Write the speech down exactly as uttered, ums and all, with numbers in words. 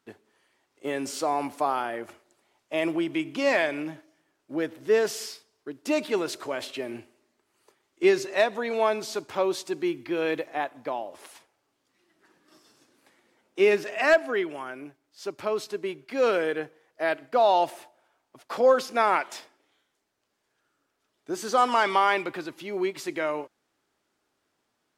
in Psalm five. And we begin with this ridiculous question: is everyone supposed to be good at golf? Is everyone supposed to be good at golf? Of course not. This is on my mind because a few weeks ago,